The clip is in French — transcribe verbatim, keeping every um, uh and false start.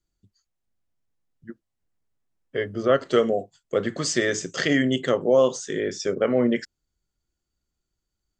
Du- Exactement. Bah, du coup, c'est c'est très unique à voir. C'est c'est vraiment une